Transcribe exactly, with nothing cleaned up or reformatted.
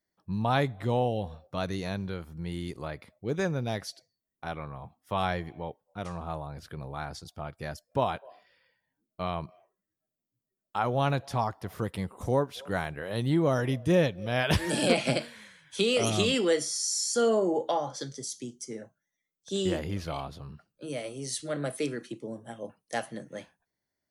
My goal by the end of me, like within the next, I don't know, five, well, I don't know how long it's going to last, this podcast, but um, I want to talk to freaking Corpse Grinder, and you already did, man. yeah. He um, he was so awesome to speak to. He Yeah, he's awesome. Yeah, he's one of my favorite people in metal, definitely.